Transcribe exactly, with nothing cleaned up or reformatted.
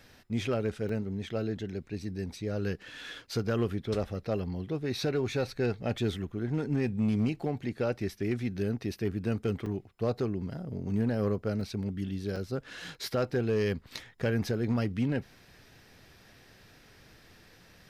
nici la referendum, nici la alegerile prezidențiale să dea lovitura fatală Moldovei, să reușească acest lucru. Deci nu, nu e nimic complicat, este evident, este evident pentru toată lumea. Uniunea Europeană se mobilizează, statele care înțeleg mai bine